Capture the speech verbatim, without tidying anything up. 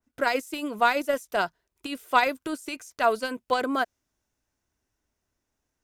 pricing wise आसता ती five two six thousand per month